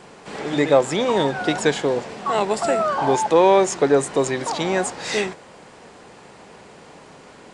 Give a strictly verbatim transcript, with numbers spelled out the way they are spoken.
Legalzinho? O que, que você achou? Ah, eu gostei. Gostou? Escolheu as tuas revistinhas? Sim.